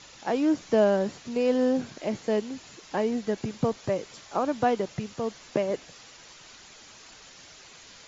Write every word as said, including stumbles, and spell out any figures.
I use the snail essence. I use the pimple patch. I want to buy the pimple patch.